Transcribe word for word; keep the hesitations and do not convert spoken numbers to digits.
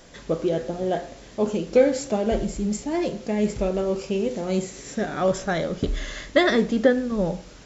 popular toilet okay girls' toilet is inside guys' toilet okay that one is outside okay then I didn't know